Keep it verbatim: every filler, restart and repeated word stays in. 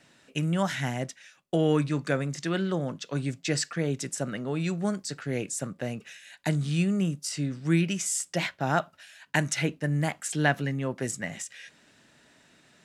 in your head, or you're going to do a launch, or you've just created something, or you want to create something, and you need to really step up and take the next level in your business.